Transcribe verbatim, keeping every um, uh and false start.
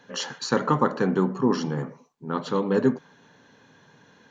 Lecz sarkofag ten był próżny, na co medyk